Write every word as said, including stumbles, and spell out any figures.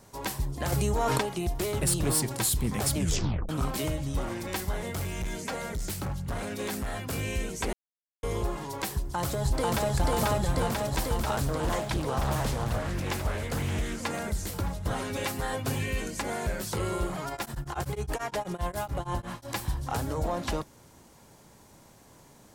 Now the work with the baby. Exclusive to Spin X Music. I just stay, I just stay, I just stay, I know like you are. Minding my business, minding my business. I think I got my rapper. I know want your